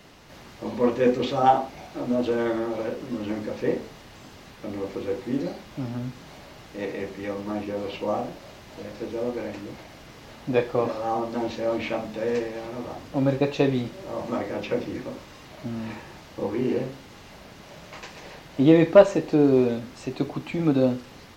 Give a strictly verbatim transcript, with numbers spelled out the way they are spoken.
Em porté a tossar, andaves a un cafè, quan no fas a cuida, e puis on mangeait le soir, e faisait la merenda. D'accord. Et là, on dansait, on chantait, en avant. Au Mercacciavì? Au Mercacciavì. Mm. Oui, hein. Il n'y avait pas cette, cette coutume de,